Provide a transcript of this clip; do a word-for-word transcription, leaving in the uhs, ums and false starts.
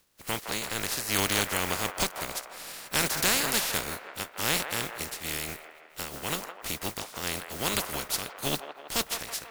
promptly, and this is the Audio Drama Hub podcast. And today on the show, uh, I am interviewing uh, one of the people behind a wonderful website called Podchaser.